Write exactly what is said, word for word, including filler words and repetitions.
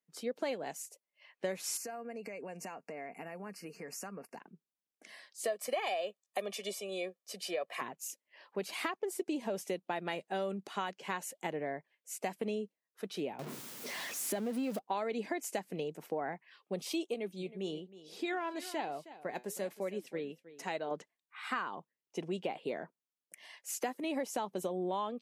to your playlist. There's so many great ones out there, and I want you to hear some of them. So today, I'm introducing you to Geopats, which happens to be hosted by my own podcast editor, Stephanie Fuccio. Some of you have already heard Stephanie before when she interviewed me here on the show for episode forty-three, titled, How Did We Get Here? Stephanie herself is a long